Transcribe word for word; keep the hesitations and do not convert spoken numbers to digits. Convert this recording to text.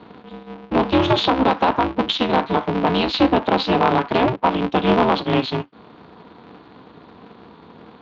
Motius de seguretat han considerat la conveniència de traslladar la creu a l'interior de l'església.